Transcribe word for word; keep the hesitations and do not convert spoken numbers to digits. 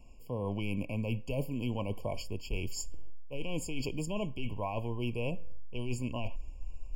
for a win, and they definitely want to crush the Chiefs. They don't see each other. There's not a big rivalry there. There isn't like